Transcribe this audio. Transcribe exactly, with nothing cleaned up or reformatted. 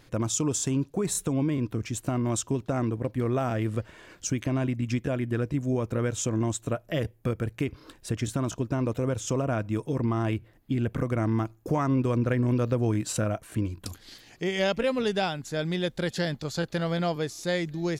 ma solo se in questo momento ci stanno ascoltando proprio live sui canali digitali della tivù attraverso la nostra app, perché se ci stanno ascoltando attraverso la radio ormai il programma, quando andrà in onda da voi, sarà finito. E apriamo le danze al milletrecento sette nove nove sei due